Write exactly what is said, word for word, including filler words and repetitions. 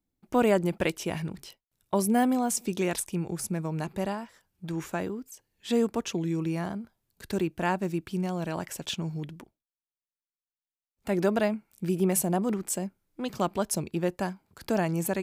poriadne pretiahnuť. Oznámila s figliarským úsmevom na perách, dúfajúc, že ju počul Julián, ktorý práve vypínal relaxačnú hudbu. Tak dobre, vidíme sa na budúce, mykla plecom Iveta, ktorá nezaregistrovala